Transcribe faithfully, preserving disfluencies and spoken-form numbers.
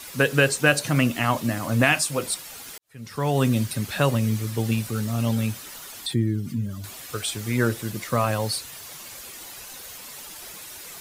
that, that's that's coming out now, and that's what's controlling and compelling the believer not only to, you know, persevere through the trials,